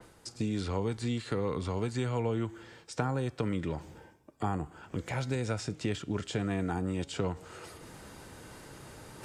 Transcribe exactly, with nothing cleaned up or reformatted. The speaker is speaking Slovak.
z, hovedzích, z hovedzieho loju, stále je to mydlo. Áno, každé je zase tiež určené na niečo